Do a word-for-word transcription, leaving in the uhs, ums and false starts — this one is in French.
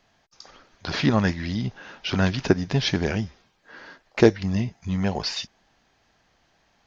De fil en aiguille, je l'invite à dîner chez Very, cabinet numéro six.